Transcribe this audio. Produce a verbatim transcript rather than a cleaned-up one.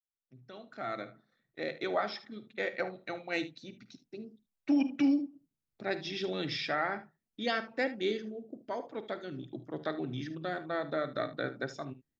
Então, cara, eh, eu acho que é é um é uma equipe que tem tudo para deslanchar e até mesmo ocupar o protagoni o protagonismo da da da da da dessa